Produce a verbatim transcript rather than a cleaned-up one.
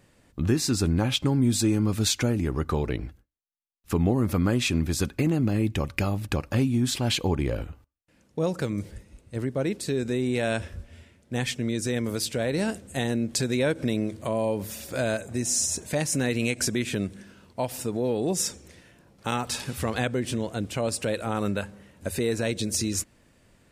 This is a National Museum of Australia recording. For more information, visit n m a dot gov dot a u slash audio. Welcome, everybody, to the uh, National Museum of Australia and to the opening of uh, this fascinating exhibition, Off the Walls, Art from Aboriginal and Torres Strait Islander Affairs Agencies.